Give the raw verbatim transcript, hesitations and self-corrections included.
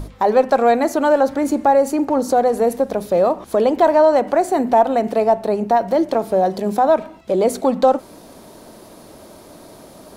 Alberto Ruénes, uno de los principales impulsores de este trofeo, fue el encargado de presentar la entrega treinta del trofeo al triunfador. El escultor